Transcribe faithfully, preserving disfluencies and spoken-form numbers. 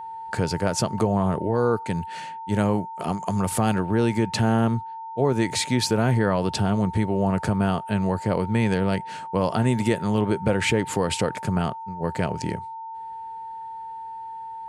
because I got something going on at work, and, you know, I'm, I'm going to find a really good time. Or the excuse that I hear all the time when people want to come out and work out with me, they're like, well, I need to get in a little bit better shape before I start to come out and work out with you.